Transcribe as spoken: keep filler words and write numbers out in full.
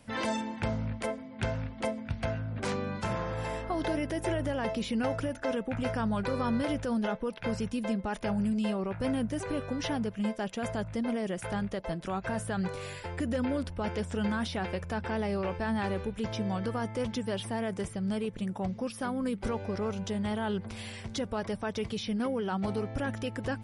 Autoritățile de la Chișinău cred că Republica Moldova merită un raport pozitiv din partea Uniunii Europene despre cum și-a îndeplinit aceasta temele restante pentru acasă. Cât de mult poate frâna și afecta calea europeană a Republicii Moldova tergiversarea desemnării prin concurs a unui procuror general? Ce poate face Chișinăul la modul practic dacă